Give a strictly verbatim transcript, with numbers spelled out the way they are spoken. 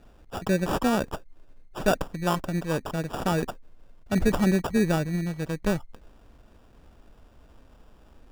to the start. Zet de laken druk naar de start en put honderd toeduidingen naar de deur.